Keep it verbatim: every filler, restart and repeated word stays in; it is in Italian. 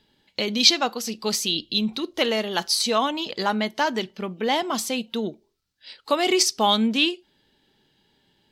E diceva così, così, in tutte le relazioni la metà del problema sei tu. Come rispondi?